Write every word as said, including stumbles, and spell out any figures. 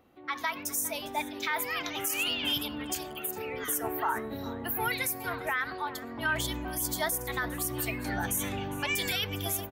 I'd like to say that it has been an extremely enriching experience so far. Before this program, entrepreneurship was just another subject to us. But today, because of